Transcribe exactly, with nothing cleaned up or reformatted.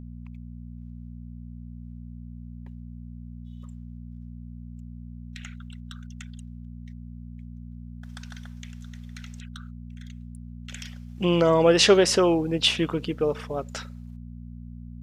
Não, mas deixa eu ver se eu identifico aqui pela foto.